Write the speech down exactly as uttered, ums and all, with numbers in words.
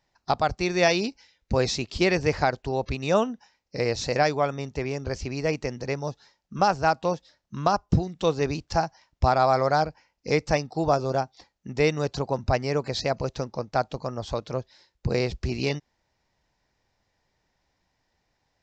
A partir de ahí, pues si quieres dejar tu opinión, eh, será igualmente bien recibida y tendremos más datos, más puntos de vista para valorar esta incubadora de nuestro compañero que se ha puesto en contacto con nosotros, pues pidiendo